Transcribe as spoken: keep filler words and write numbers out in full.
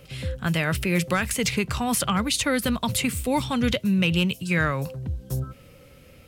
And there are fears Brexit could cost Irish tourism up to four hundred million euro.